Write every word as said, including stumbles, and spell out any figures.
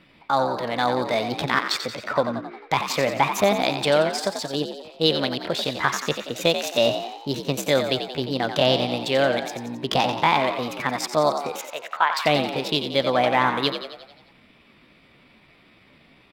older and older, you can actually become better and better at enduring stuff. So even, even when you're pushing past fifty, sixty, you can still be, be, you know, gaining endurance and be getting better at these kind of sports. It's, it's quite strange, because it's usually the other way around. But you,